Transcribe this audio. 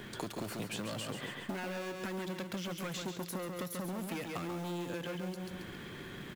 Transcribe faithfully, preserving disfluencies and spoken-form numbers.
skutków nie przynoszą. No ale panie redaktorze, właśnie to co, to, co mówię, oni rolnicy